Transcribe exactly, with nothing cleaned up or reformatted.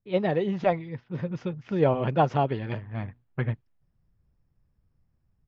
原来的印象是是是有很大差别的。哎，OK。